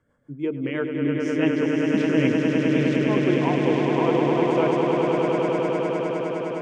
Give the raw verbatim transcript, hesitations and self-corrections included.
The American Essential Featuring Totally Awful